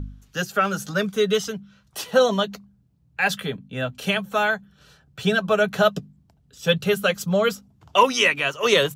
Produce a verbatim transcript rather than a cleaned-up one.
Just found this limited edition Tillamook ice cream. You know, campfire, peanut butter cup. Should taste like s'mores. Oh yeah, guys. Oh yeah.